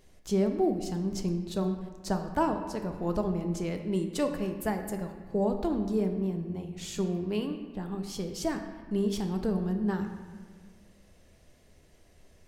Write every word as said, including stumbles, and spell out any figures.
节目详情中找到这个活动连结，你就可以在这个活动页面内署名，然后写下你想要对我们哪